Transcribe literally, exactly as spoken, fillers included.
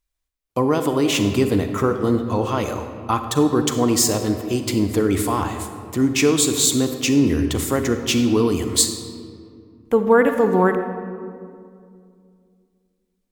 A revelation given at Kirtland, Ohio, October twenty-seventh, eighteen thirty-five, through Joseph Smith Junior to Frederick G. Williams. The word of the Lord.